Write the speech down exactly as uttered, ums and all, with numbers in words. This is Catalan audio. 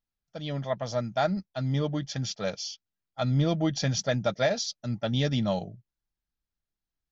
Tenia un representant en mil vuit-cents tres; en mil vuit-cents trenta-tres en tenia dinou.